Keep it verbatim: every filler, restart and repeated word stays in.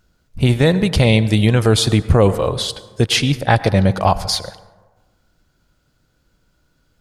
He then became the university provost, the chief academic officer.